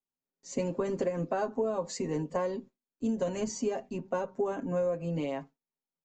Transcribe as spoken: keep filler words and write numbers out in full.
Se encuentra en Papúa Occidental, Indonesia y Papúa Nueva Guinea.